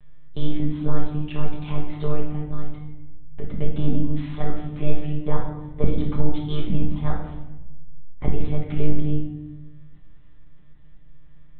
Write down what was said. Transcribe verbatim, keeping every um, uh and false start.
Ethan slightly tried to tell the story that night, but the beginning was so deadly dull that it pulled Ethan himself, and he said gloomily,